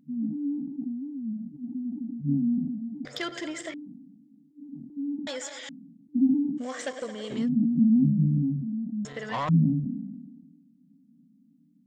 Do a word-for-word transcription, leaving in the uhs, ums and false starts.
Porque o turista é isso. Mostra comer mesmo. Experimenta.